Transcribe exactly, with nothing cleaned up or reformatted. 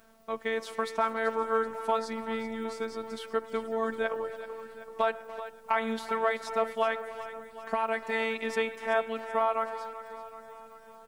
Okay, it's the first time I ever heard fuzzy being used as a descriptive word that way. But I used to write stuff like, product A is a tablet product.